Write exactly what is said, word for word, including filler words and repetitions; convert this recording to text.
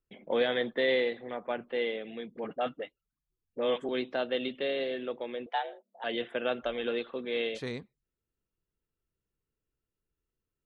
Obviamente es una parte muy importante. Todos los futbolistas de élite lo comentan. Ayer Ferran también lo dijo que Sí.